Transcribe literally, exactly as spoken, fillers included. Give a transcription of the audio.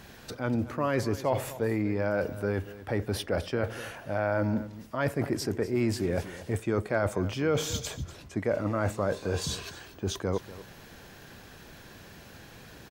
and prise it off the, uh, the paper stretcher. Um, I think it's a bit easier if you're careful just to get a knife like this, just go